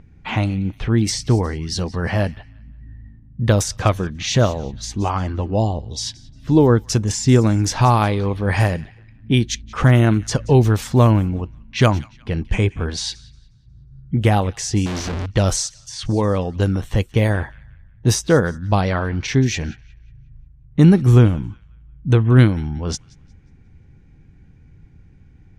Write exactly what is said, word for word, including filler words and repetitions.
hanging three stories overhead. Dust-covered shelves line the walls, floor to the ceilings high overhead, each crammed to overflowing with junk and papers. Galaxies of dust swirled in the thick air, disturbed by our intrusion. In the gloom, the room was